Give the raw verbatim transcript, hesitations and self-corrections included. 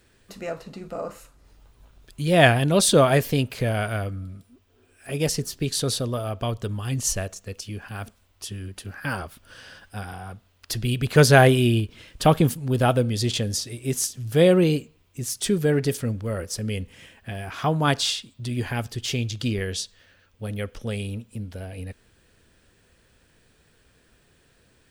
to be able to do both. Yeah, and also I think, uh, um, I guess it speaks also a lot about the mindset that you have to to have. Uh, to be, because I, talking with other musicians, it's very, it's two very different words. I mean, uh, how much do you have to change gears when you're playing in the, in a